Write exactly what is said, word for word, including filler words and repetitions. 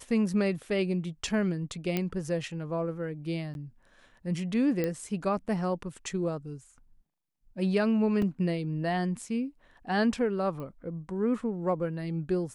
things made Fagin determined to gain possession of Oliver again, and to do this he got the help of two others. A young woman named Nancy, and her lover, a brutal robber named Bill